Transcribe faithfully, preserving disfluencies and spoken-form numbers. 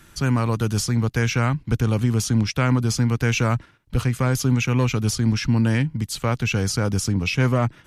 עשרים מעלות עד עשרים ותשע, בתל אביב עשרים ושתיים עד עשרים ותשע, בחיפה עשרים ושלוש עד עשרים ושמונה, בצפת תשע עשרה עד עשרים ושבע,